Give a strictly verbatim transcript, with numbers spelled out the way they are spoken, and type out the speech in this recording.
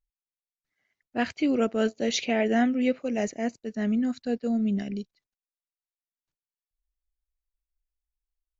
وقتی او را بازداشت کردم روی پل از اسب به زمین افتاده و مینالید.